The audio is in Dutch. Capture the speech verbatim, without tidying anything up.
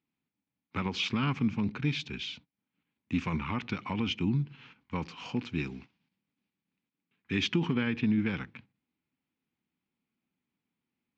maar als slaven van Christus, die van harte alles doen wat God wil. Wees toegewijd in uw werk.